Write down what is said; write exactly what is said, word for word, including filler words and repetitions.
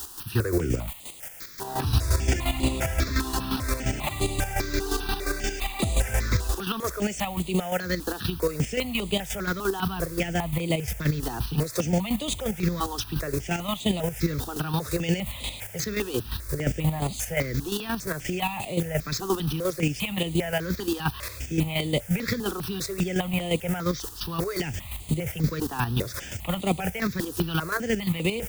de Huelva. Pues vamos con esa última hora del trágico incendio que asolado la barriada de la Hispanidad. En estos momentos continúan hospitalizados en la U C I del Juan Ramón Jiménez ese bebé de apenas eh, días. Nacía el pasado veintidós de diciembre, el día de la lotería, y en el Virgen del Rocío de Sevilla, en la unidad de quemados, su abuela de cincuenta años. Por otra parte, han fallecido la madre del bebé,